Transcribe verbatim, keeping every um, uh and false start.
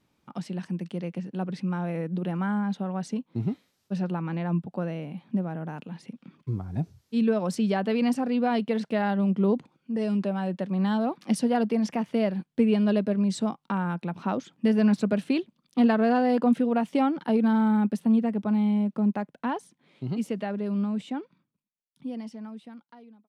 o si la gente quiere que la próxima vez dure más o algo así, uh-huh. pues es la manera un poco de, de valorarla, sí. Vale. Y luego, si ya te vienes arriba y quieres crear un club de un tema determinado, eso ya lo tienes que hacer pidiéndole permiso a Clubhouse. Desde nuestro perfil, en la rueda de configuración hay una pestañita que pone Contact Us uh-huh. y se te abre un Notion y en ese Notion hay una...